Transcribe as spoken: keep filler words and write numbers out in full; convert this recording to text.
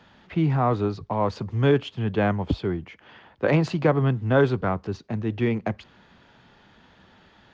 P houses are submerged in a dam of sewage. The A N C government knows about this, and they're doing absolutely